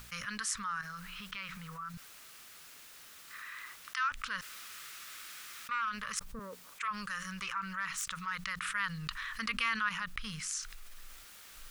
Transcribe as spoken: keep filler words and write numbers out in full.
and a smile, he gave me one. Doubtless, demand a spirit stronger than the unrest of my dead friend, and again I had peace.